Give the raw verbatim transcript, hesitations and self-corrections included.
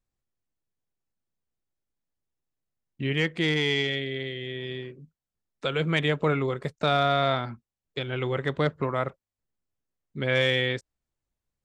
Yo diría que tal vez me iría por el lugar que está, en el lugar que puede explorar. Me